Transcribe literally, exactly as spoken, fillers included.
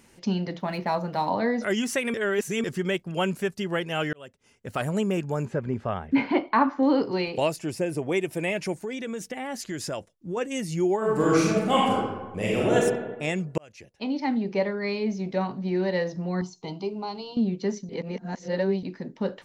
fifteen to twenty thousand dollars. Are you saying, or if you make one fifty right now, you're like, if I only made one seventy-five? Absolutely. Foster says a way to financial freedom is to ask yourself, what is your version of comfort? Make a list and budget. Anytime you get a raise, you don't view it as more spending money. You just, you could put